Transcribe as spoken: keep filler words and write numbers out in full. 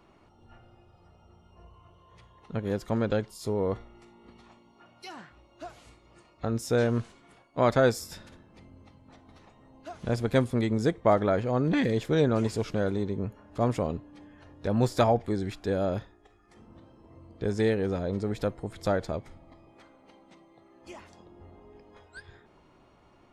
Okay, jetzt kommen wir direkt zu Ansem. Oh, das heißt, das heißt, wir kämpfen gegen Sigmar gleich. Oh nee, ich will ihn noch nicht so schnell erledigen. Komm schon, der muss der Hauptbösewicht der der Serie sein, so wie ich das prophezeit habe.